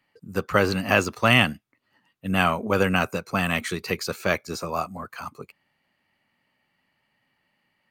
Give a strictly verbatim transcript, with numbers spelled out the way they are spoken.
the president has a plan. And now whether or not that plan actually takes effect is a lot more complicated.